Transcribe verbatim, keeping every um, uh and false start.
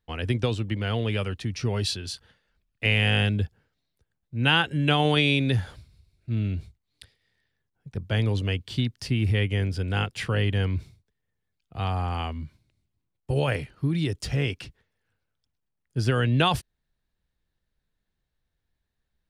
I think those would be my only other two choices. And not knowing, hmm, I think the Bengals may keep T. Higgins and not trade him. Um, boy, who do you take? Is there enough